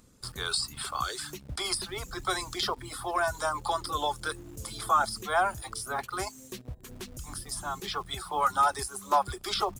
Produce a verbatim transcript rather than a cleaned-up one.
Square c five. b three, preparing bishop e four and then control of the d five square. Exactly. King c seven, bishop e four. Now this is lovely. Bishop